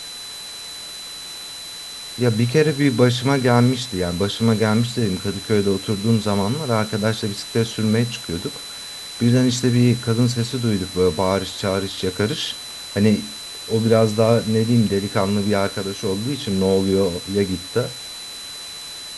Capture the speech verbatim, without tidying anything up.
Ya bir kere bir başıma gelmişti, yani başıma gelmiş dedim, Kadıköy'de oturduğum zamanlar arkadaşla bisiklet sürmeye çıkıyorduk. Birden işte bir kadın sesi duyduk, böyle bağırış çağırış yakarış. Hani o biraz daha ne diyeyim, delikanlı bir arkadaş olduğu için ne oluyor ya gitti.